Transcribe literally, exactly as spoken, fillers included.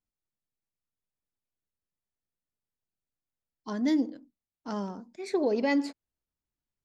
哦，那呃，但是我一般。